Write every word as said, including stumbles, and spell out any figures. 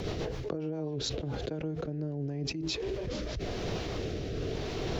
пожалуйста, второй канал найдите.